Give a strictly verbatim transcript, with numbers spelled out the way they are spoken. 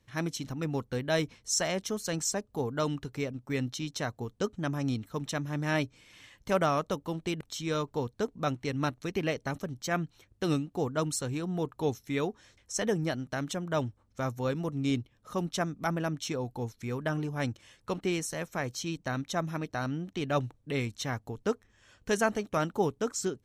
hai mươi chín tháng mười một tới đây sẽ chốt danh sách cổ đông thực hiện quyền chi trả cổ tức năm hai nghìn không trăm hai mươi hai. Theo đó, tổng công ty chia cổ tức bằng tiền mặt với tỷ lệ tám phần trăm, tương ứng cổ đông sở hữu một cổ phiếu sẽ được nhận tám trăm đồng, và với một nghìn không trăm ba mươi lăm triệu cổ phiếu đang lưu hành, công ty sẽ phải chi tám trăm hai mươi tám tỷ đồng để trả cổ tức. Thời gian thanh toán cổ tức dự